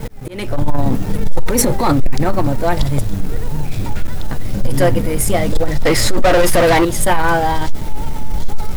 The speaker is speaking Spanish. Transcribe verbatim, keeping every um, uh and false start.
tiene como sus pros y sus contras, ¿no? Como todas las... De... Esto de que te decía, de que bueno, estoy súper desorganizada,